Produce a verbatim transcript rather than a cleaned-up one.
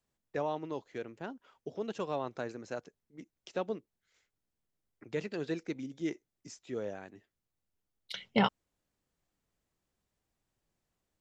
devamını okuyorum falan. O konuda çok avantajlı mesela. Bir kitabın gerçekten özellikle bilgi istiyor yani. Ya